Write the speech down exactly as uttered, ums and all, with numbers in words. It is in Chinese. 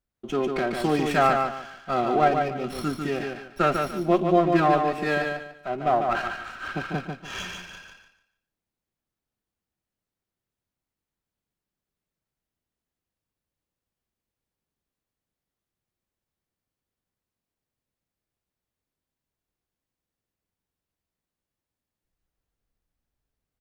就感受一下呃外面的世界，暂时忘忘掉那些烦恼吧。